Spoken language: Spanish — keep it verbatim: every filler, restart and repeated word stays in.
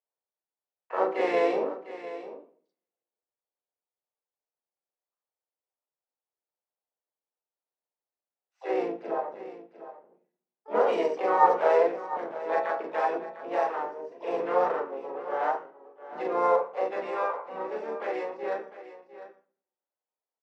Ok, ok. Sí, claro, sí, claro. No, y es que Bogotá es la capital y además es enorme, ¿verdad? Yo he tenido muchas experiencias